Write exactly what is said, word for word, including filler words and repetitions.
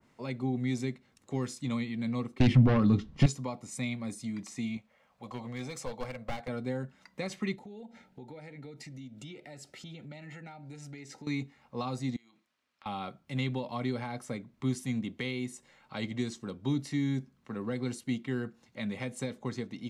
like Google Music. Of course, you know, in the notification bar, it looks just about the same as you would see with Google Music. So I'll go ahead and back out of there. That's pretty cool. We'll go ahead and go to the D S P manager now. This is basically allows you to uh, enable audio hacks like boosting the bass. Uh, you can do this for the Bluetooth, for the regular speaker, and the headset. Of course, you have the